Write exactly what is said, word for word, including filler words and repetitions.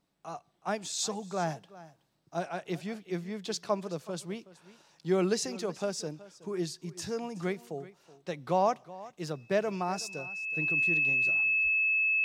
uh, I'm so glad. I, I, if you've if you've just come for the first week, you're listening to a person who is eternally grateful that God is a better master than computer games are.